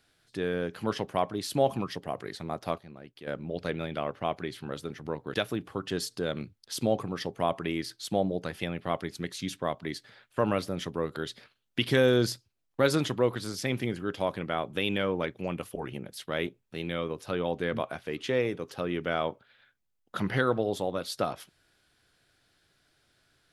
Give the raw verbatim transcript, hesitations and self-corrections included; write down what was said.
the commercial properties, small commercial properties. I'm not talking like uh, multi-million dollar properties from residential brokers. Definitely purchased um, small commercial properties, small multifamily properties, mixed use properties from residential brokers, because residential brokers is the same thing as we were talking about. They know like one to four units, right? They know, they'll tell you all day about F H A. They'll tell you about comparables, all that stuff.